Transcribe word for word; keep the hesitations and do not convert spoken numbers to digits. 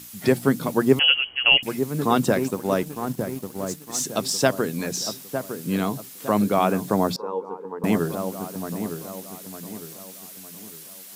different. We're given we're given the context of like context of like of separateness, of separate, you know, from God and from ourselves and from our neighbors.